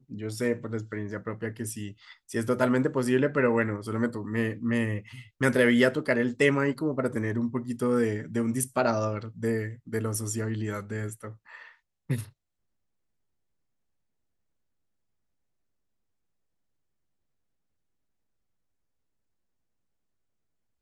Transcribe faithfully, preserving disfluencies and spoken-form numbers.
Yo sé por experiencia propia que sí, sí es totalmente posible, pero bueno, solo me, to- me, me, me atreví a tocar el tema ahí como para tener un poquito de, de un disparador de, de la sociabilidad de esto.